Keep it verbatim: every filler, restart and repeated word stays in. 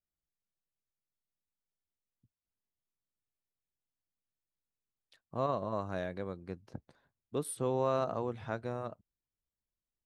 اه اه هيعجبك جدا. بص، هو اول حاجة